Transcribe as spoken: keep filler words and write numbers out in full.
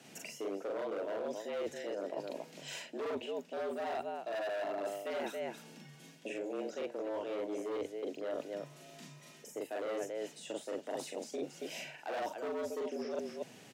C'est une commande vraiment très très importante. Donc on va euh, faire, je vais vous montrer comment réaliser eh bien, bien ces falaises sur cette portion-ci. Alors commencez toujours